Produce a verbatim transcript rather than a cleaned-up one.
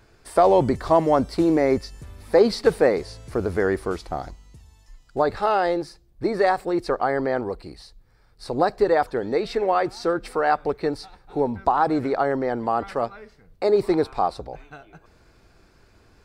fellow Become One teammates face-to-face for the very first time. Like Heinz, these athletes are Ironman rookies, selected after a nationwide search for applicants who embody the Ironman mantra, anything is possible.